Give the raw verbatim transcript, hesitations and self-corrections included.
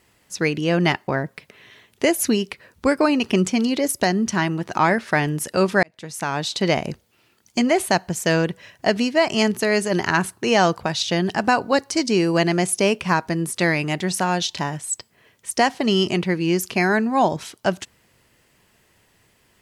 Radio Network. This week, we're going to continue to spend time with our friends over at Dressage Today. In this episode, Aviva answers an Ask the L question about what to do when a mistake happens during a dressage test. Stephanie interviews Karen Rolfe of